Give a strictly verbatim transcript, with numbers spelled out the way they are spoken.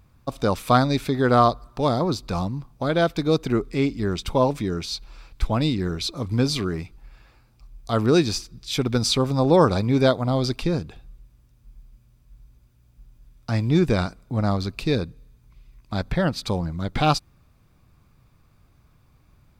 they'll finally figure it out. Boy, I was dumb. Why'd I have to go through eight years, twelve years, twenty years of misery? I really just should have been serving the Lord. I knew that when I was a kid. I knew that when I was a kid. My parents told me. My pastor